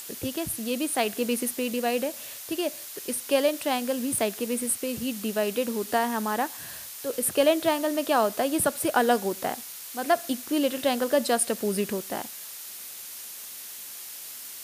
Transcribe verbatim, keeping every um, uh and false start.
ठीक है, ये भी साइड के बेसिस पे ही डिवाइड है। ठीक है, तो स्केलेन ट्रायंगल भी साइड के बेसिस पे ही डिवाइडेड होता है हमारा। तो स्केलेन ट्रायंगल में क्या होता है, ये सबसे अलग होता है, मतलब इक्विलेटरल ट्रायंगल का जस्ट अपोजिट होता है।